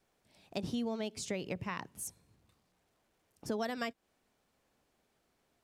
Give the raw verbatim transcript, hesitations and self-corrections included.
and he will make straight your paths. So what am I